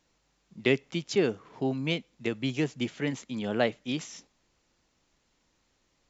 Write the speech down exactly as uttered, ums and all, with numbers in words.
the teacher who made the biggest difference in your life is